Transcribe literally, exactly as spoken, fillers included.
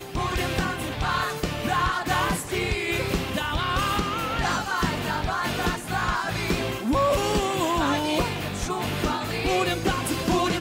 Будем танцевать, радости. Давай, давай, давай прославим. Поднимем шум хвалы. Будем танцевать.